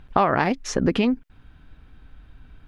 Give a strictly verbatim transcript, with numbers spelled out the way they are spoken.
"All right," said the king.